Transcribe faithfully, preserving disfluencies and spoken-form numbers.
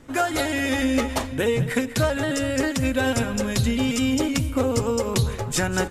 गए देख कर राम जी को जनक